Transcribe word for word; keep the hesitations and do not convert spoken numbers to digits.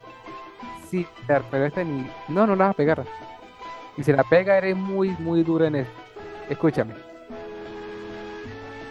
Sí, claro, pero esta ni... No, no la vas a pegar. Y si la pega, eres muy, muy duro en esto. Escúchame.